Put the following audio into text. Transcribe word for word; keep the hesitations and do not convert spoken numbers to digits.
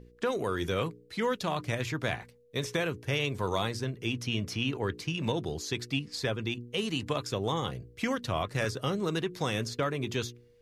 Don't worry, though. Pure Talk has your back. Instead of paying Verizon, A T and T, or T-Mobile sixty, seventy, eighty bucks a line, Pure Talk has unlimited plans starting at just